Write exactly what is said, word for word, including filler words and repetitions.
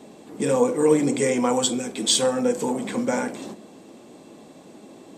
You know, early in the game, I wasn't that concerned. I thought we'd come back.